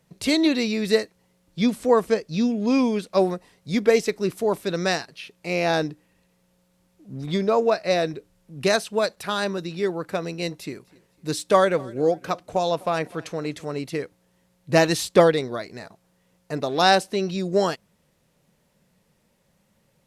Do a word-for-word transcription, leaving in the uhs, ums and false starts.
continue to use it, you forfeit, you lose, oh, you basically forfeit a match. And you know what, and guess what time of the year we're coming into? The start of World Cup qualifying for twenty twenty-two. That is starting right now. And the last thing you want